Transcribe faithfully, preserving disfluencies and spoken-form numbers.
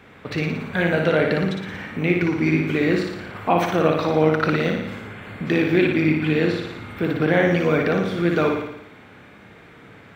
clothing and other items need to be replaced after a court claim, they will be replaced with brand new items without